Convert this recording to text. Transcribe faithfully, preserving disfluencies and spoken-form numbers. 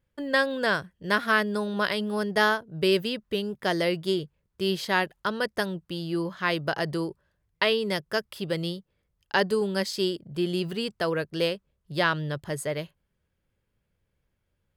ꯅꯪꯅ ꯅꯍꯥꯟ ꯅꯣꯡꯃ ꯑꯩꯉꯣꯟꯗ ꯕꯦꯕꯤ ꯄꯤꯡꯛ ꯀꯂꯔꯒꯤ ꯇꯤ ꯁꯥꯔꯠ ꯑꯃꯇꯪ ꯄꯤꯌꯨ ꯍꯥꯏꯕ ꯑꯗꯨ ꯑꯩꯅ ꯀꯛꯈꯤꯕꯅꯤ, ꯑꯗꯨ ꯉꯁꯤ ꯗꯤꯂꯤꯕꯔꯤ ꯇꯧꯔꯛꯂꯦ, ꯌꯥꯝꯅ ꯐꯖꯔꯦ꯫